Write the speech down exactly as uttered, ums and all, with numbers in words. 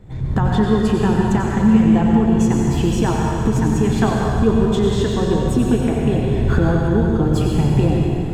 导致录取到离家很远的不理想的学校，不想接受，又不知是否有机会改变和如何去改变。